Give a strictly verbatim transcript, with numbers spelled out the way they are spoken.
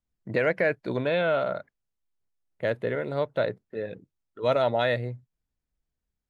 دي بقى كانت أغنية، كانت تقريبا اللي هو بتاعت الورقة معايا اهي.